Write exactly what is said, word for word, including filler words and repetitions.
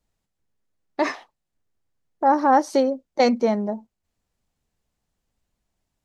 Ajá, sí, te entiendo.